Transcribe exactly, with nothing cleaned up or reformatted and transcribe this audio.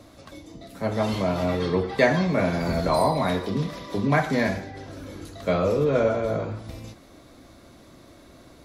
Thanh long mà ruột trắng mà đỏ ngoài cũng cũng mắc nha, cỡ uh,